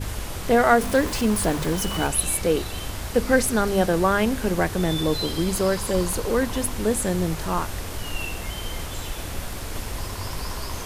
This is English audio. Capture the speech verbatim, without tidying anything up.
There are thirteen centers across the state. The person on the other line could recommend local resources or just listen and talk.